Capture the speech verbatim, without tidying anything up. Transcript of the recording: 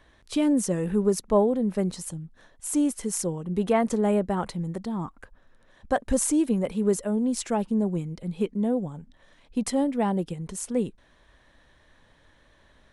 Jianzhou, who was bold and venturesome, seized his sword and began to lay about him in the dark. But perceiving that he was only striking the wind and hit no one, he turned round again to sleep.